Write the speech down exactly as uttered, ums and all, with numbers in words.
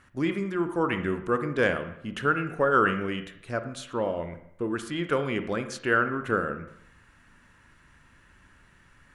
Believing the recording to have broken down, he turned inquiringly to Captain Strong, but received only a blank stare in return.